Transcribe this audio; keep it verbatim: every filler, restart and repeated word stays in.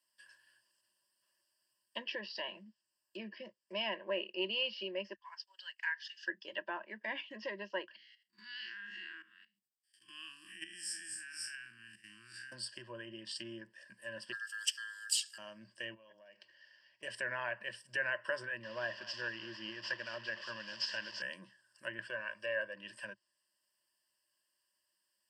Interesting. You can man, wait, A-D-H-D makes it possible to, like, actually forget about your parents or just, like Most people with A-D-H-D and it's um, they will, like, if they're not if they're not present in your life, it's very easy. It's like an object permanence kind of thing. Like, if they're not there, then you kind of